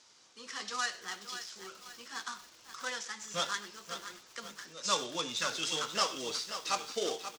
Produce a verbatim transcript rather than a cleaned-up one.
你可能就会来不及出了。你可能啊，亏了三四十趴，你就根本根本可能。那我问一下，就是说，那我他破